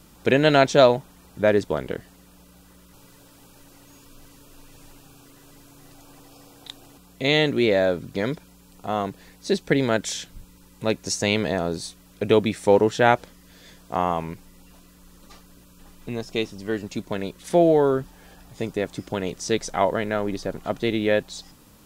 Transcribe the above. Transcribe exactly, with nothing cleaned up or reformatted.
But in a nutshell, that is Blender. And we have GIMP. Um, this is pretty much like the same as Adobe Photoshop. Um, in this case, it's version two point eight four. I think they have two point eight six out right now. We just haven't updated yet.